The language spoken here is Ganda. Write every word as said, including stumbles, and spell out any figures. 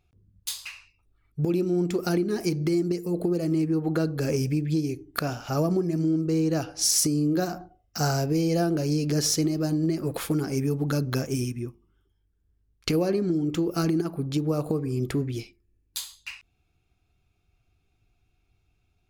Buli muntu alina eddembe okubeera n'ebyobugagga ebibye yekka awamu ne mu mbeera singa abeera nga yeegasse ne banne okufuna ebyobugagga ebyo. Tewali muntu alina kuggyibwako bintu bye.